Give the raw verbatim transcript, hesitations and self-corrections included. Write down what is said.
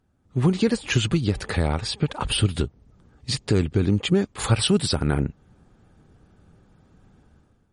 وُنکیٚنس چھُس بہٕ یتھ خیالس پیٹھ افسردہ زِ طٲلب علم چھِ مےٚ فرسودٕ زانان۔